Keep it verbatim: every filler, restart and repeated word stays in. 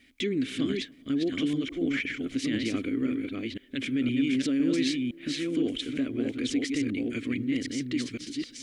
During the fight, I walked along a portion of the Santiago Road, and for many years I always have thought of that walk as extending over immense distances.